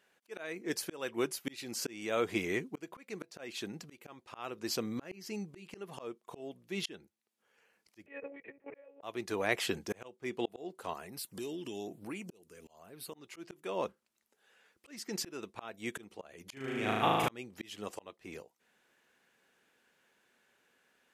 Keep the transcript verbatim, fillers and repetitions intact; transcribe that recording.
G'day, it's Phil Edwards, Vision C E O here, with a quick invitation to become part of this amazing beacon of hope called Vision. To get love into action to help people of all kinds build or rebuild their lives on the truth of God. Please consider the part you can play during our upcoming Vision-a-thon appeal.